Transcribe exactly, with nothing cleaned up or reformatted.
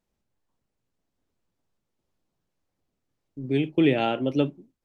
बिल्कुल यार, मतलब